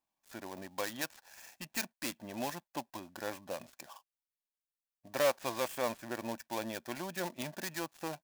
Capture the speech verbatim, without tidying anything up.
квалифицированный боец и терпеть не может тупых гражданских. Драться за шанс вернуть планету людям им придется